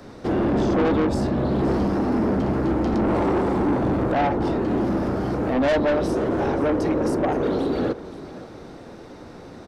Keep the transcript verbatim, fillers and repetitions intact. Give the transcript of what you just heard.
shoulders, back, and elbows. Rotate the spine.